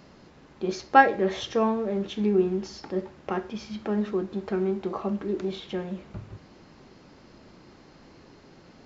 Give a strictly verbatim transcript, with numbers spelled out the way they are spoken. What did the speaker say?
Despite the strong and chilly winds, the participants were determined to complete this journey.